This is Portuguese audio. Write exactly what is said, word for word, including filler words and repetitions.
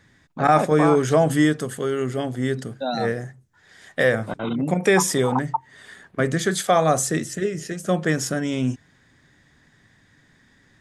Mas Ah, faz foi o parte, João né? Vitor, foi o João Vitor. Então, É, é, aí, aconteceu, né? Mas deixa eu te falar, vocês vocês- vocês estão pensando em